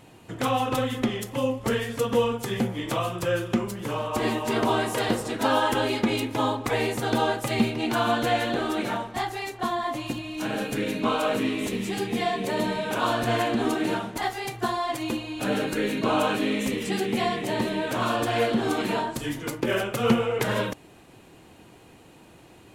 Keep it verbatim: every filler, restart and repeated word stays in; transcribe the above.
To God, all ye people, praise the Lord, singing hallelujah. Lift your voices to God, all ye people, praise the Lord, singing hallelujah. Everybody, everybody, sing together, hallelujah. Everybody, everybody, sing together, hallelujah. Sing together.